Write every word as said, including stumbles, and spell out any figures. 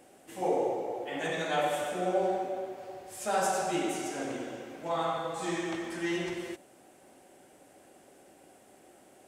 four, and then you're gonna have four fast beats. It's gonna be one, two, three.